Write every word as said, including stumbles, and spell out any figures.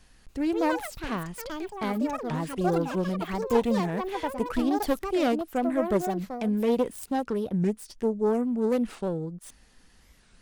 Three months passed, and as the old woman had bidden her, the queen took the egg from her bosom and laid it snugly amidst the warm woolen folds.